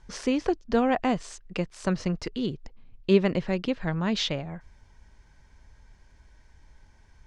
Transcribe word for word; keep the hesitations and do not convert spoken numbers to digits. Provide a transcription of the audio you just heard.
see that Dora S gets something to eat, even if I give her my share.